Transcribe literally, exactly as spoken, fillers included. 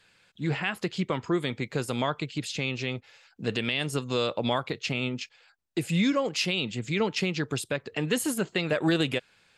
You have to keep improving because the market keeps changing. The demands of the market change. If you don't change, if you don't change your perspective, and this is the thing that really gets